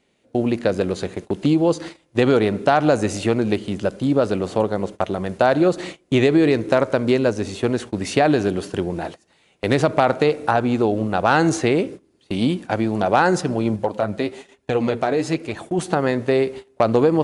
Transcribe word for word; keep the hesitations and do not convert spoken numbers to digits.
públicas de los ejecutivos, debe orientar las decisiones legislativas de los órganos parlamentarios y debe orientar también las decisiones judiciales de los tribunales. En esa parte ha habido un avance, sí, ha habido un avance muy importante, pero me parece que justamente cuando vemos